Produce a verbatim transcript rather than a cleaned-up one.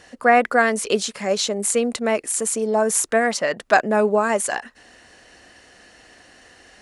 Gradgrind's education seemed to make Sissy low-spirited but no wiser.